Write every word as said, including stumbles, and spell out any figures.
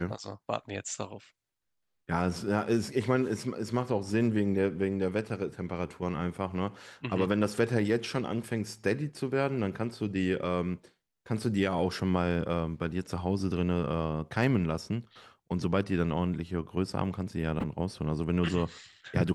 Ja. Also warten wir jetzt darauf. Ja, es, ja es, ich meine, es, es macht auch Sinn wegen der, wegen der Wettertemperaturen einfach, ne? Mhm. Aber wenn das Wetter jetzt schon anfängt, steady zu werden, dann kannst du die, ähm, kannst du die ja auch schon mal ähm, bei dir zu Hause drinne äh, keimen lassen. Und sobald die dann ordentliche Größe haben, kannst du die ja dann rausholen. Also wenn du so, ja, du